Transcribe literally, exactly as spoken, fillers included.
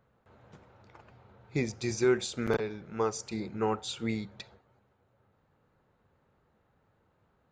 His desserts smell musty, not sweet.